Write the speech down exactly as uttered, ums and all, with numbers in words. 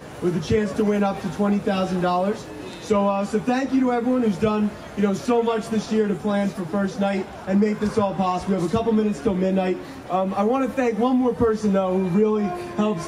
with a chance to win up to twenty thousand dollars. So, uh, so thank you to everyone who's done, you know, so much this year to plan for first night and make this all possible. We have a couple minutes till midnight. Um, I want to thank one more person, though, who really helps